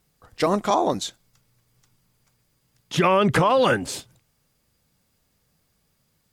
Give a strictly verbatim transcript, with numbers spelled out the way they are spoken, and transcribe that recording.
John Collins. John Collins.